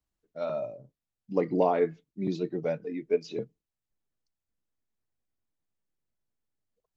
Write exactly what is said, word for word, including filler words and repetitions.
uh like live music event that you've been to?